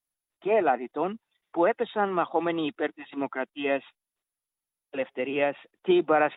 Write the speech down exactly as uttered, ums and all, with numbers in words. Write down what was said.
και Ελλαδιτών που έπεσαν μαχόμενοι υπέρ της δημοκρατίας, ελευθερίας την, παρασ...